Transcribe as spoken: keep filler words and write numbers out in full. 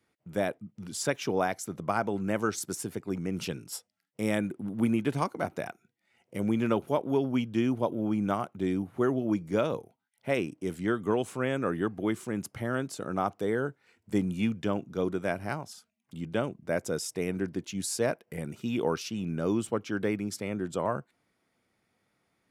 that the sexual acts that the Bible never specifically mentions. And we need to talk about that. And we need to know, what will we do? What will we not do? Where will we go? Hey, if your girlfriend or your boyfriend's parents are not there, then you don't go to that house. You don't. That's a standard that you set, and he or she knows what your dating standards are.